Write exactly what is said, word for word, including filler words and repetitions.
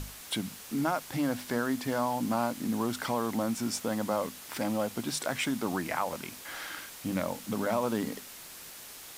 to not paint a fairy tale, not in the rose-colored lenses thing about family life, but just actually the reality. You know, the reality